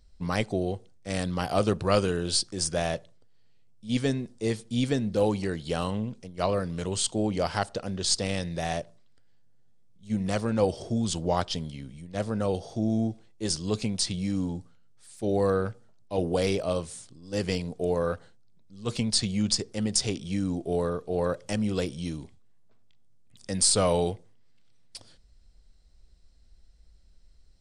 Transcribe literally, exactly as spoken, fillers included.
Michael and my other brothers is that even if even though you're young and y'all are in middle school, y'all have to understand that you never know who's watching you. You never know who is looking to you for a way of living or looking to you to imitate you or or emulate you. And so